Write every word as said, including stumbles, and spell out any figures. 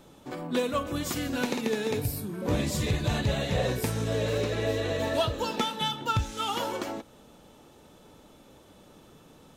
Lelo mwishi na Yesu, mwishi na Yesu. Wakuma